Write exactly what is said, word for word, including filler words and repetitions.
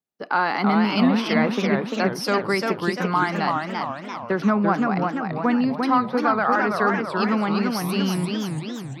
Uh, and in the industry, I think that's so great to keep in mind that there's no one way. When you've talked with other artists, or even when you've seen